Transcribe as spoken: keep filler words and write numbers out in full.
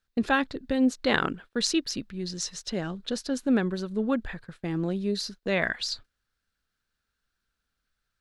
In fact, it bends down, for Seep Seep uses his tail just as the members of the woodpecker family use theirs.